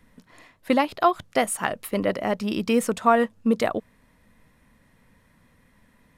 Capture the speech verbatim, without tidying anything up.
Vielleicht auch deshalb findet er die Idee so toll, mit der